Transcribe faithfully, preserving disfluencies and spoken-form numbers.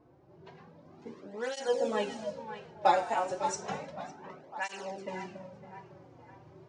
Really looking like five pounds at this point. Not even ten.